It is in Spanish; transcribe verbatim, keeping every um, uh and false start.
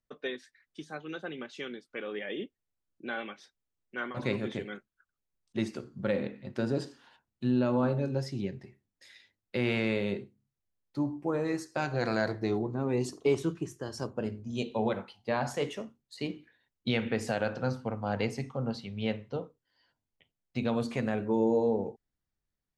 cortes, quizás unas animaciones, pero de ahí, nada más, nada más Ok, ok. profesional. Listo, breve. Entonces, la vaina es la siguiente. Eh, tú puedes agarrar de una vez eso que estás aprendiendo, o bueno, que ya has hecho, ¿sí? Y empezar a transformar ese conocimiento, digamos que en algo